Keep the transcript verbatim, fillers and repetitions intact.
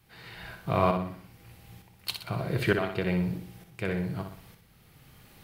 um, uh, if you're not getting getting uh,